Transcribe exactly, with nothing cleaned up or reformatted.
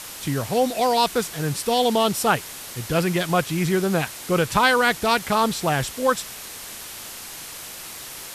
to your home or office and install them on site. It doesn't get much easier than that. Go to TireRack dot com slash sports